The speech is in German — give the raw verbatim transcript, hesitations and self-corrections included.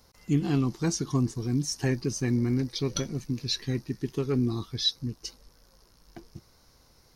In einer Pressekonferenz teilte sein Manager der Öffentlichkeit die bittere Nachricht mit.